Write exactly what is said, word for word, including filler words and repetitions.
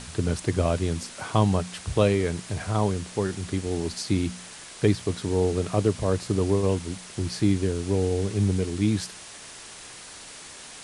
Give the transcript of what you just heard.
domestic audience, how much play and, and how important people will see Facebook's role in other parts of the world. We, we see their role in the Middle East.